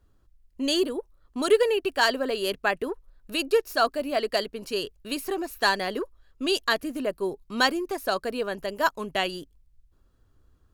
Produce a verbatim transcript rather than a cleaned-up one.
నీరు, మురుగునీటి కాలువల ఏర్పాటు, విద్యుత్ సౌకర్యాలు కల్పించే విశ్రమ స్థానాలు మీ అతిథులకు మరింత సౌకర్యవంతంగా ఉంటాయి.